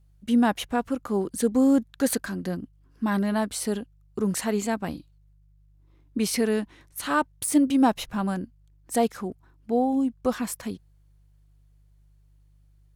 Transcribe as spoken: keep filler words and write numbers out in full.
बिमा बिफाफोरखौ जोबोद गोसोखांदों मानोना बिसोर रुंसारि जाबाय। बिसोरो साबसिन बिमा बिफामोन जायखौ बयबो हास्थायो।